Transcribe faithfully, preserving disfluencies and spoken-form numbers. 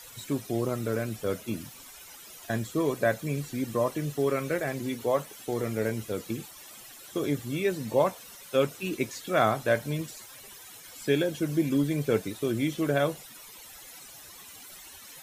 is to four hundred thirty. And so that means we brought in four hundred and we got four hundred thirty. So if he has got thirty extra, that means seller should be losing thirty. So he should have